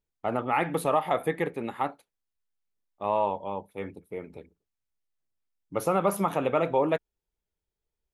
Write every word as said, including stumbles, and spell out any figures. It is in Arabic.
انا معاك بصراحه، فكره ان حتى اه اه فهمتك فهمتك. بس انا بسمع، خلي بالك بقول لك.